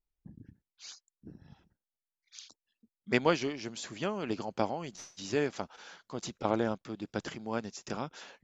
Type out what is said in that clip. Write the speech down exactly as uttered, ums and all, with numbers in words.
Mais moi, je, je me souviens, les grands-parents, ils disaient, enfin, quand ils parlaient un peu de patrimoine, et cetera,